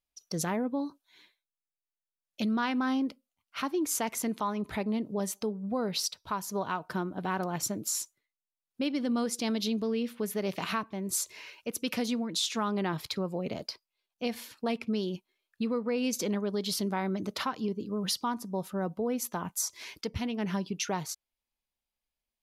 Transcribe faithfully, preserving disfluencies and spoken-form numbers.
desirable. In my mind, having sex and falling pregnant was the worst possible outcome of adolescence. Maybe the most damaging belief was that if it happens, it's because you weren't strong enough to avoid it. If, like me, you were raised in a religious environment that taught you that you were responsible for a boy's thoughts, depending on how you dressed.